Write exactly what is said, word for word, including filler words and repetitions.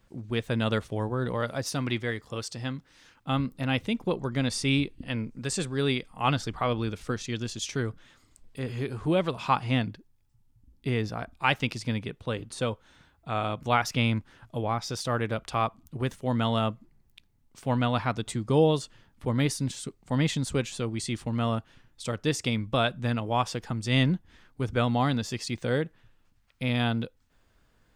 with another forward or somebody very close to him. Um, and I think what we're going to see, and this is really, honestly, probably the first year this is true, it, whoever the hot hand is, I, I think is going to get played. So uh, last game, Iwasa started up top with Formella. Formella had the two goals, formation, formation switch, so we see Formella start this game, but then Iwasa comes in with Belmar in the sixty-third, and